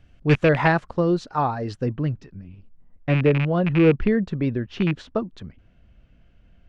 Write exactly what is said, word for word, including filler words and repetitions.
With their half-closed eyes they blinked at me, and then one who appeared to be their chief spoke to me.